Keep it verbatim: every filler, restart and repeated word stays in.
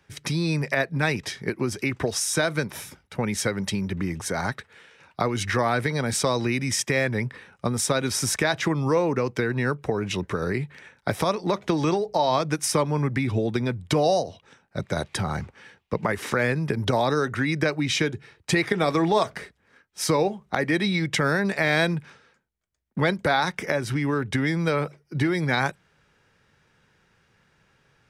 fifteen at night. It was April seventh, twenty seventeen to be exact. I was driving and I saw a lady standing on the side of Saskatchewan Road out there near Portage la Prairie. I thought it looked a little odd that someone would be holding a doll at that time, but my friend and daughter agreed that we should take another look. So I did a U-turn and went back as we were doing the doing that.